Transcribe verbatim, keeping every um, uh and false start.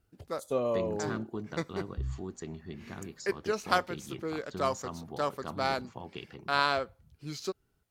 並參觀特拉維夫證券交易所的科技研發中心和金融科技平台。